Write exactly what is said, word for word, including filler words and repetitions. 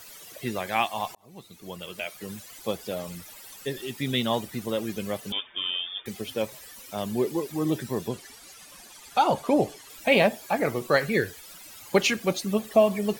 he's like, I, I wasn't the one that was after him. But um, if, if you mean all the people that we've been roughing looking for stuff, um, we're, we're we're looking for a book. Oh, cool. Hey, I, I got a book right here. What's your What's the book called you're looking